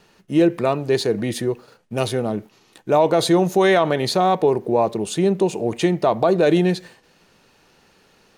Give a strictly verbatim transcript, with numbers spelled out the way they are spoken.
y el Plan de Servicio Nacional. La ocasión fue amenizada por cuatrocientos ochenta bailarines